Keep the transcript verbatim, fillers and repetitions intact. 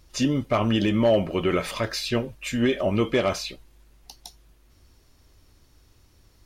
Tim parmi les membres de la fraction tués en opération.